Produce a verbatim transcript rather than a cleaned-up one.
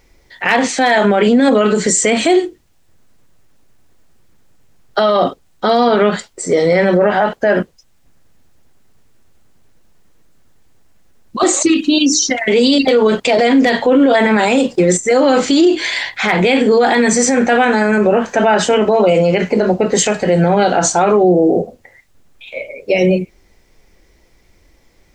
عارفة مارينا برضو في الساحل؟ اه. اه رحت، يعني انا بروح اكتر. بصي، في الشرير والكلام ده كله انا معاكي، بس هو في حاجات جوه. انا اساسا طبعا انا بروح تبع شغل بابا، يعني غير كده ما كنتش رحت، لان هو الاسعار و... يعني